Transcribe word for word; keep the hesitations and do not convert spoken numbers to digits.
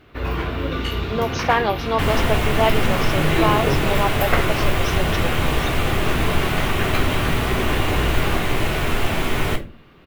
No obstant els nobles partidaris dels seus rivals no van patir persecucions greus.